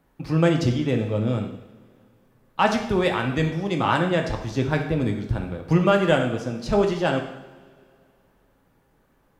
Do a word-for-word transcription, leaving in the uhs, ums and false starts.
불만이 제기되는 거는 아직도 왜 안 된 부분이 많으냐를 자꾸 지적하기 때문에 그렇다는 거예요. 불만이라는 것은 채워지지 않은